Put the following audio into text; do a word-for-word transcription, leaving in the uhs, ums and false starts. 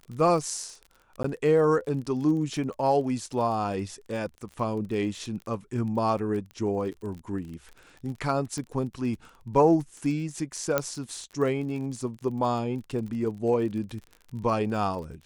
Thus, an error and delusion always lies at the foundation of immoderate joy or grief, and consequently both these excessive strainings of the mind can be avoided by knowledge.